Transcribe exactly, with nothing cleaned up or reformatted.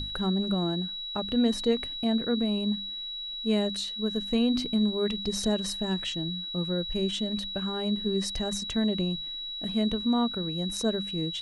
come and gone, optimistic and urbane, yet with a faint inward dissatisfaction over a patient behind whose taciturnity a hint of mockery and subterfuge